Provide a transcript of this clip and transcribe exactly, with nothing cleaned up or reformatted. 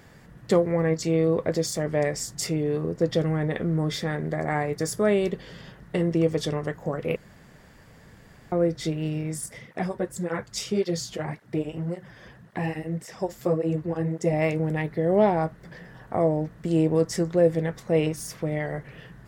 don't want to do a disservice to the genuine emotion that I displayed in the original recording. Apologies. I hope it's not too distracting, and hopefully one day when I grow up, I'll be able to live in a place where